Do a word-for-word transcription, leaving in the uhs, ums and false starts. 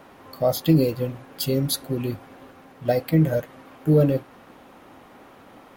Casting agent James Cooley likened her to an egg.